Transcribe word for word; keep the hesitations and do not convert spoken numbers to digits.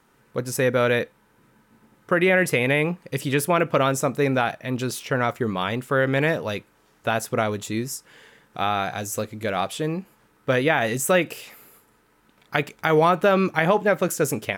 what to say about it. Pretty entertaining. If you just want to put on something that and just turn off your mind for a minute, like that's what I would choose uh, as like a good option. But yeah, it's like I I want them. I hope Netflix doesn't cancel.